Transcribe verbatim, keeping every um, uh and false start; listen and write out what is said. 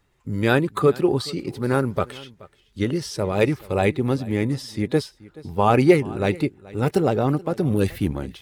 میانہ خٲطرٕ اوس یہ اطمینان بخش ییٚلہ سوارِ فلائٹہ منٛز میٲنس سیٹس واریاہ لٹہ لتہٕ لگاونہٕ پتہٕ معٲفی منٛج۔